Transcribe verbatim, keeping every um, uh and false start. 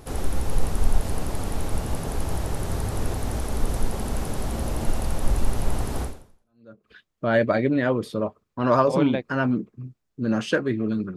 فهيبقى عاجبني قوي الصراحه. انا اقول اصلا لك. انا من عشاق بيج بلندرز.